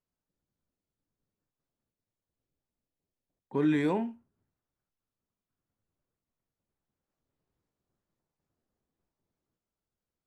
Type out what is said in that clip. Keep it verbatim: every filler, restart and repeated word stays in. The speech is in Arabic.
كل يوم.